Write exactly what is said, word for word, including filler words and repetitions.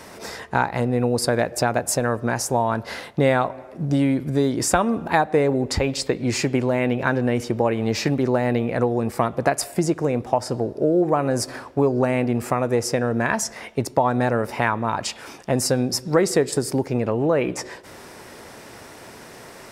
Uh, and then also that uh, that centre of mass line. Now, the, the some out there will teach that you should be landing underneath your body and you shouldn't be landing at all in front, but that's physically impossible. All runners will land in front of their centre of mass. It's by a matter of how much. And some research that's looking at elite